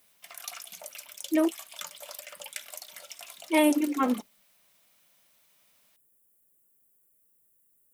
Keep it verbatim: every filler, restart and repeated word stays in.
Đúng. Ê, nhưng mà